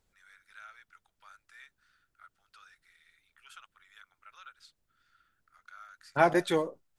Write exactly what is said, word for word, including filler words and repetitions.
nivel grave, preocupante, al punto de que incluso nos prohibían comprar dólares. Acá Ah, de existía... hecho,